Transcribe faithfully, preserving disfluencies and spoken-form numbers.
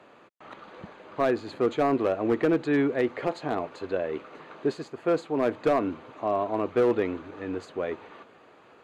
Hi, this is Phil Chandler, and we're going to do a cutout today. This is the first one I've done uh, on a building in this way.